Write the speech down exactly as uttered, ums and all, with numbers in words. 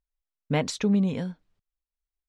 Mandsdomineret